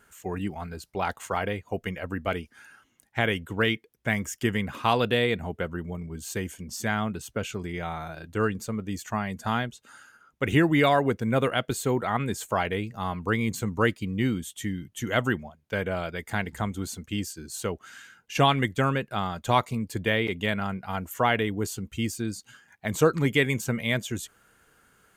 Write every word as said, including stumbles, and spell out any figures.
for you on this Black Friday. Hoping everybody had a great Thanksgiving holiday and hope everyone was safe and sound, especially uh, during some of these trying times. But here we are with another episode on this Friday, um, bringing some breaking news to to everyone that uh, that kind of comes with some pieces. So Sean McDermott uh, talking today again on, on Friday with some pieces and certainly getting some answers.